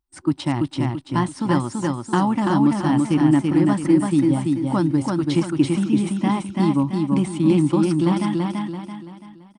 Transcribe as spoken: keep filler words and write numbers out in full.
Escuchar. Paso dos. Ahora vamos a hacer una prueba sencilla. Cuando escuches que Siri está activo, decí en voz clara.